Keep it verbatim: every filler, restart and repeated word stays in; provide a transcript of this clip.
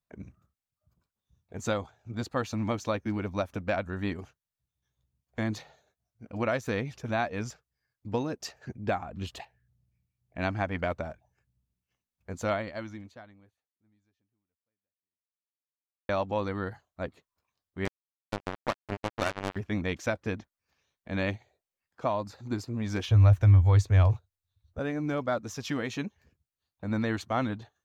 And, and so this person most likely would have left a bad review. And what I say to that is bullet dodged. And I'm happy about that. And so I, I was even chatting with the musician who would have played that elbow. They were like, we had everything they accepted. And I called this musician, left them a voicemail, letting them know about the situation. And then they responded